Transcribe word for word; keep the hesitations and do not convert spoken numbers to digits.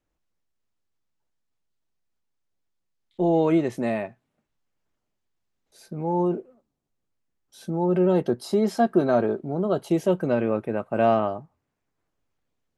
おー、いいですね。スモール、スモールライト、小さくなる。ものが小さくなるわけだから、